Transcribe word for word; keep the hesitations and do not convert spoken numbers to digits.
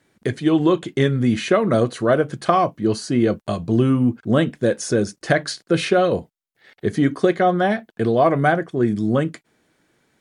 If you'll look in the show notes, right at the top, you'll see a, a blue link that says text the show. If you click on that, it'll automatically link